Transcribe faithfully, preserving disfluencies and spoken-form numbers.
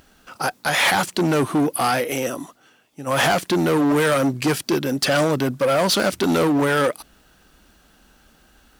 I, I have to know who I am. You know, I have to know where I'm gifted and talented, but I also have to know where